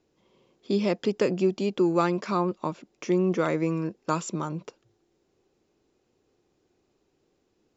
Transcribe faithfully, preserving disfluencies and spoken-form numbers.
he had pleaded guilty to one count of drink driving last month